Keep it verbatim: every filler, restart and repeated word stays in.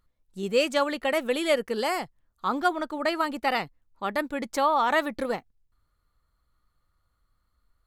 இதே ஜவுளிக் கடை வெளில இருக்குல்ல, அங்க உனக்கு உடை வாங்கித் தர்றேன். அடம் பிடிச்சா அற விட்டுருவேன்.